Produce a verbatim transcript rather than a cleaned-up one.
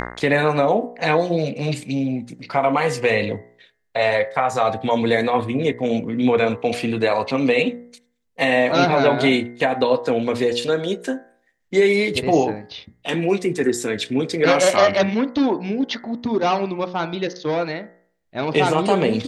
querendo ou não, é um, um, um um cara mais velho, é, casado com uma mulher novinha e com- morando com o filho dela também. É, um casal Aham, gay que adota uma vietnamita. E aí, tipo, interessante. é muito interessante, muito É, é, é é engraçado. muito multicultural numa família só, né? É uma família muito Exatamente.